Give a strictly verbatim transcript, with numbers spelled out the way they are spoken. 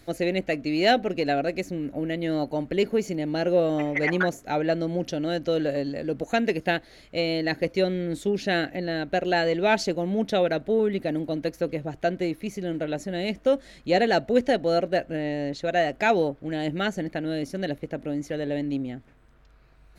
cómo se ve en esta actividad, porque la verdad que es un, un año complejo y sin embargo venimos hablando mucho, ¿no?, de todo lo, lo pujante que está eh, la gestión suya en la Perla del Valle, con mucha obra pública, en un contexto que es bastante difícil en relación a esto, y ahora la apuesta de poder de, eh, llevar a cabo una vez más en esta nueva edición de la Fiesta Provincial de la Vendimia.